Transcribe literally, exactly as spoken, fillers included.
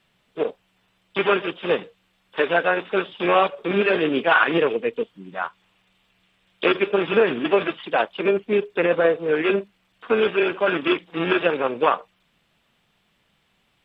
또 이번 조치는 대사관 철수와 국민의 의미가 아니라고 밝혔습니다. 에이피 통신은 이번 조치가 최근 스위스 제네바에서 열린 통일증권 및 국무장관과